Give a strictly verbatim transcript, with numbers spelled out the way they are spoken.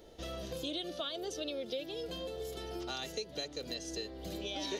You didn't find this when you were digging? Uh, I think Becca missed it. Yeah.